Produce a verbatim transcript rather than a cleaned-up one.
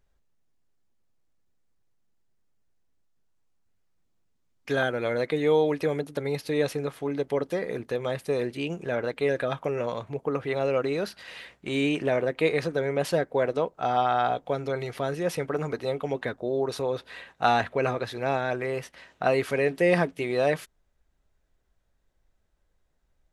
Claro, la verdad que yo últimamente también estoy haciendo full deporte, el tema este del gym, la verdad que acabas con los músculos bien adoloridos y la verdad que eso también me hace de acuerdo a cuando en la infancia siempre nos metían como que a cursos, a escuelas vacacionales, a diferentes actividades